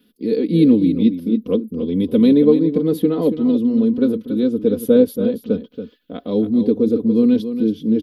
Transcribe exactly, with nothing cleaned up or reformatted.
E no limite, pronto, no limite também a nível internacional, pelo menos uma empresa portuguesa ter acesso, não é? Portanto, há, houve muita coisa que mudou nestes, nestes